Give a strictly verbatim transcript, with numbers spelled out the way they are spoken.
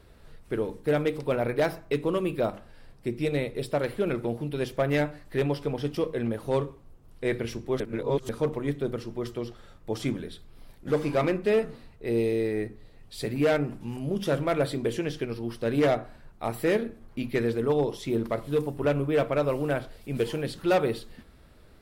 Pero créanme que con la realidad económica que tiene esta región, el conjunto de España, creemos que hemos hecho el mejor eh, presupuesto, el mejor proyecto de presupuestos posibles. Lógicamente, eh, serían muchas más las inversiones que nos gustaría hacer y que, desde luego, si el Partido Popular no hubiera parado algunas inversiones claves